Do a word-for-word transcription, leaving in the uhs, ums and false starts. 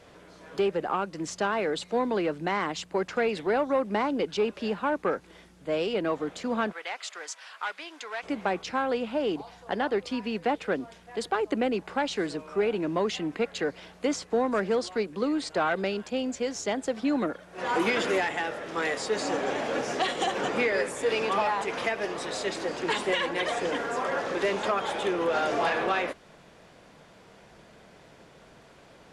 David Ogden Stiers, formerly of MASH, portrays railroad magnate J P Harper. They and over two hundred extras are being directed by Charlie Haid, another T V veteran. Despite the many pressures of creating a motion picture, this former Hill Street Blues star maintains his sense of humor. Usually I have my assistant here sitting and talk to Kevin's assistant who's standing next to him, who then talks to uh, my wife.